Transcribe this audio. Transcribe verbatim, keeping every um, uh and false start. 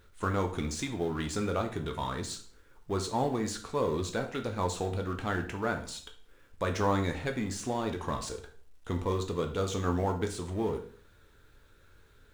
for no conceivable reason that I could devise, was always closed after the household had retired to rest, by drawing a heavy slide across it, composed of a dozen or more bits of wood.